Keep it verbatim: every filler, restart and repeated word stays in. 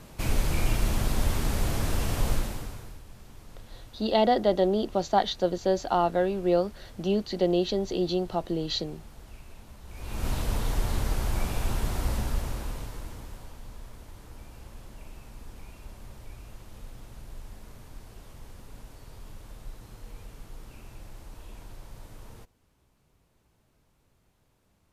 He added that the need for such services are very real due to the nation's ageing population.